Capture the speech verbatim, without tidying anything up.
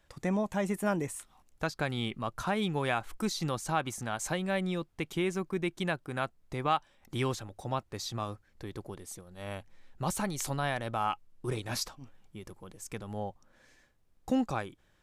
とても大切なんです。確かに、まあ、介護や福祉のサービスが災害によって継続できなくなっては利用者も困ってしまうというところですよね。まさに備えあれば憂いなしというところですけども、今回